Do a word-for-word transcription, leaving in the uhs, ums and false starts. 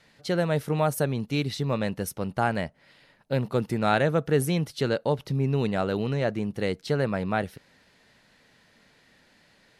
cele mai frumoase amintiri și momente spontane. În continuare vă prezint cele opt minuni ale unuia dintre cele mai mari